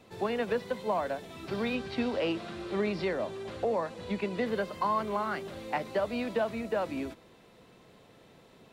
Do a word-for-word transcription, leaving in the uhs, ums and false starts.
Buena Vista, Florida, three two eight three zero. Or you can visit us online at w w w